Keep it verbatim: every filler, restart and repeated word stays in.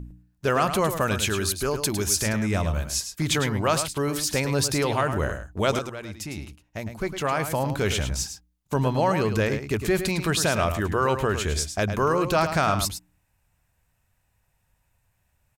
Their outdoor furniture is built to withstand the elements, featuring rust-proof stainless steel hardware, weather-ready teak, and quick-dry foam cushions. For Memorial Day, get fifteen percent off your Burrow purchase at burrow dot com.